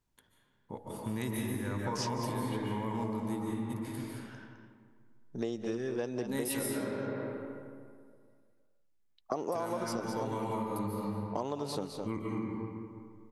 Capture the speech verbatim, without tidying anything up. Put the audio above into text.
O, neydi ya? Hormon tüyündü. Hormon da değil. Neydi? Ben de ben Neyse. hiç Anla- anladın sen sen. Kremalar vardı. Anladın sen. Dur dur.